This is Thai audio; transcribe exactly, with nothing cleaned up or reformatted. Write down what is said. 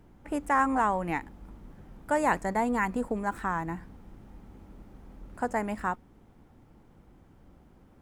พี่จ้างเราเนี่ยก็อยากจะได้งานที่คุ้มราคานะเข้าใจไหมครับ